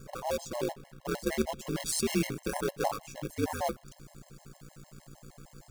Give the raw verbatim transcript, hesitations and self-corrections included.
also was able to receive that adoption. If you have